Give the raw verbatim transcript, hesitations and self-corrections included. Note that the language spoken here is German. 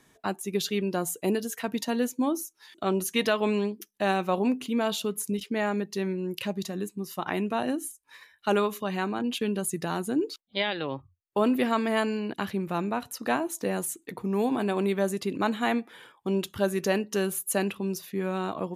hat sie geschrieben, das Ende des Kapitalismus. Und es geht darum, äh, warum Klimaschutz nicht mehr mit dem Kapitalismus vereinbar ist. Hallo, Frau Herrmann, schön, dass Sie da sind. Ja, hallo. Und wir haben Herrn Achim Wambach zu Gast, der ist Ökonom an der Universität Mannheim und Präsident des Zentrums für